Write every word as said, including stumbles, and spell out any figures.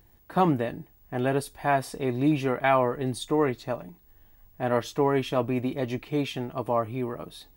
Come then, and let us pass a leisure hour in storytelling, and our story shall be the education of our heroes.